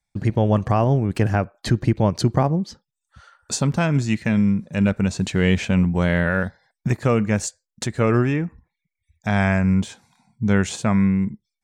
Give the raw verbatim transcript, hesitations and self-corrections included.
people on one problem, we can have two people on two problems? Sometimes you can end up in a situation where the code gets to code review and there's some